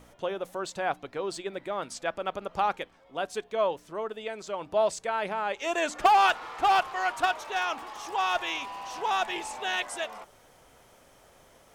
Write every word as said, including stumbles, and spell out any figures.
play of the first half. Bagosi in the gun, stepping up in the pocket, lets it go, throw to the end zone, ball sky high. It is caught, caught for a touchdown. Schwabe, Schwabe snags it.